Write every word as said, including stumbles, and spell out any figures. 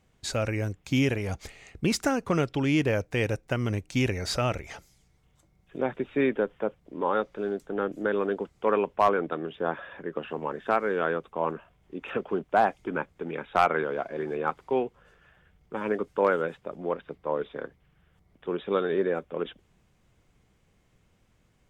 sarjan kirja. Mistä aikoina tuli idea tehdä tämmöinen kirjasarja? Se lähti siitä, että mä ajattelin, että meillä on niin kuin todella paljon tämmöisiä rikosromaanisarjoja, jotka on ikään kuin päättymättömiä sarjoja, eli ne jatkuu vähän niin kuin toiveista vuodesta toiseen. Tuli sellainen idea, että olisi